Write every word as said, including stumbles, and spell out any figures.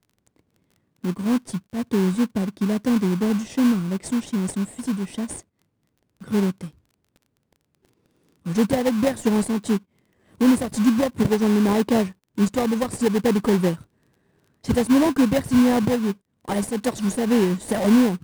Le grand type pâteux aux yeux pâles qui l'attendait au bord du chemin avec son chien et son fusil de chasse grelottait. J'étais avec Bert sur un sentier. On est sorti du bois pour rejoindre le marécage, histoire de voir s'il n'y avait pas des cols verts. C'est à ce moment que Bert s'est mis à aboyer. À la sept heures, vous savez, c'est remuant.